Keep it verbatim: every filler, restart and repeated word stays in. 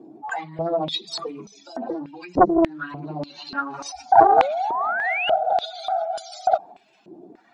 I know she's sweet, but the voice in my head knows.